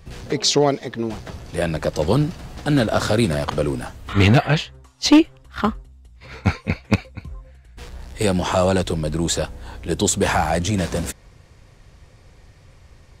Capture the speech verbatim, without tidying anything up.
إكس واحد إكس واحد. لأنك تظن أن الآخرين يقبلونه. مهناش؟ سي خا. هي محاولة مدروسة لتصبح عجينة